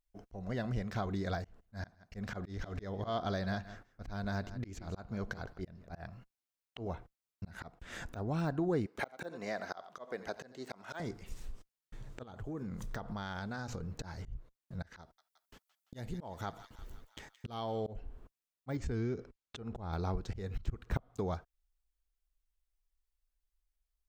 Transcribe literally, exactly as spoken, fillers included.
ผมก็ยังไม่เห็นข่าวดีอะไรนะเห็นข่าวดีข่าวเดียวก็อะไรนะประธานาธิบดีสหรัฐมีโอกาสเปลี่ยนแปลงตัวนะครับแต่ว่าด้วยแพทเทิร์นนี้นะครับก็เป็นแพทเทิร์นที่ทำให้ตลาดหุ้นกลับมาน่าสนใจนะครับอย่างที่บอกครับเราไม่ซื้อจนกว่าเราจะเห็นชุดขับตัว